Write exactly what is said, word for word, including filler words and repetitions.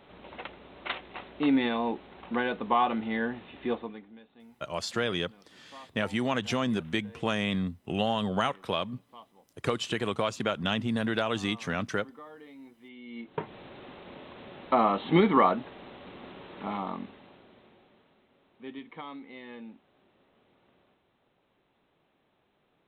email right at the bottom here if you feel something's missing. Australia. Now, if you want to join the Big Plane Long Route Club, a coach ticket will cost you about nineteen hundred dollars each round trip. Regarding the uh, Smooth Rod, um, they did come in